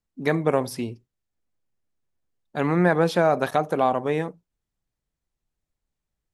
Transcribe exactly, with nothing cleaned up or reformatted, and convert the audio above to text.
جنب رمسيس. المهم يا باشا دخلت العربية.